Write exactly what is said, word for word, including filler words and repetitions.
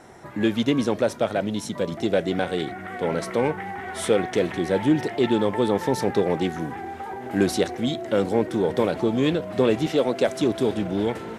Le videt mis en place par la municipalité va démarrer. Pour l'instant, seuls quelques adultes et de nombreux enfants sont au rendez-vous. Le circuit, un grand tour dans la commune, dans les différents quartiers autour du bourg,